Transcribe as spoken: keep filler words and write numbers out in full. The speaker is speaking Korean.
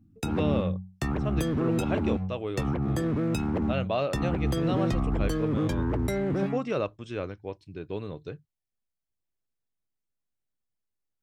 뭔가 사람들이 별로 뭐 할 게 없다고 해가지고 나는 만약에 동남아시아 쪽 갈 거면 캄보디아 나쁘지 않을 것 같은데 너는 어때?